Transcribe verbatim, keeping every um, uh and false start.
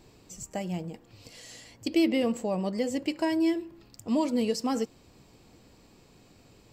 состояние. Теперь берем форму для запекания. Можно ее смазать